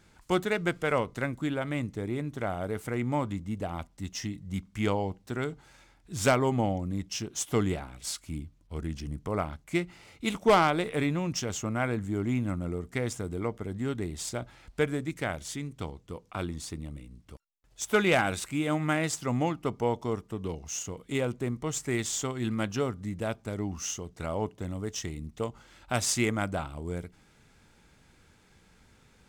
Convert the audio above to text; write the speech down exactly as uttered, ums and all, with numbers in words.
Potrebbe però tranquillamente rientrare fra i modi didattici di Piotr Salomonic Stoliarski, origini polacche, il quale rinuncia a suonare il violino nell'orchestra dell'Opera di Odessa per dedicarsi in toto all'insegnamento. Stoliarski è un maestro molto poco ortodosso e al tempo stesso il maggior didatta russo tra otto e novecento assieme ad Auer.